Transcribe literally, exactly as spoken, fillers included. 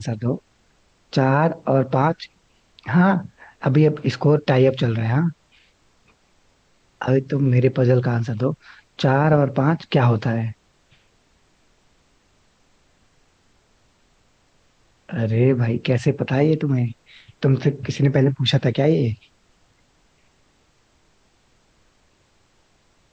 ऐसा दो, चार और पांच। हाँ, अभी अब स्कोर टाई अप चल रहा है। हाँ, अभी तुम मेरे पजल का आंसर दो। चार और पांच क्या होता है? अरे भाई, कैसे पता है ये तुम्हें? तुमसे किसी ने पहले पूछा था क्या ये?